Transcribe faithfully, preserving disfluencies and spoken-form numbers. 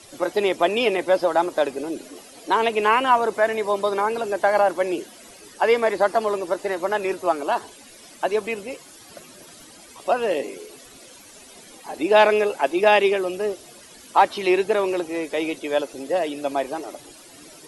பிரச்சனையை பண்ணி என்னை பேச விடாம தடுக்கணும்னு. நாளைக்கு நானும் அவர் பேரணி போகும்போது நாங்களும் இங்க தகராறு பண்ணி அதே மாதிரி சட்டம் ஒழுங்கு பிரச்சனை பண்ணா நிறுத்துவாங்களா? அது எப்படி இருக்கு? அப்ப அது அதிகாரங்கள் அதிகாரிகள் வந்து ஆட்சியில் இருக்கிறவங்களுக்கு கைகட்டி வேலை செஞ்சா இந்த மாதிரி தான் நடக்கும்.